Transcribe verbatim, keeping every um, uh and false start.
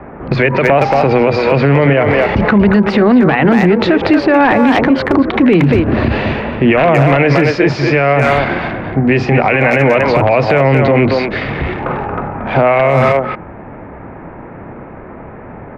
Das Wetter passt, also was, was will man mehr? Die Kombination Wein und Wirtschaft ist ja eigentlich ganz gut gewählt. Ja, ich meine, es ist, es ist ja, wir sind alle in einem Ort zu Hause und, und äh,